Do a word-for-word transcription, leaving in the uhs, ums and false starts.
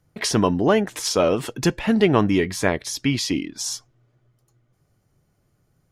maximum lengths of depending on the exact species.